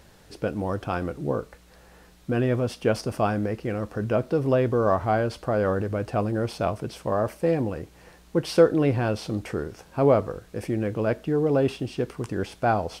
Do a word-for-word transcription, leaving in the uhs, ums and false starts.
spent more time at work. Many of us justify making our productive labor our highest priority by telling ourselves it's for our family, which certainly has some truth. However, if you neglect your relationships with your spouse